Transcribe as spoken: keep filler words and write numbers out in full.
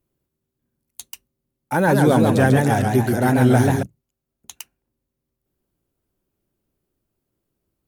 Ana zuwa majami'a duk ranar Lahadi.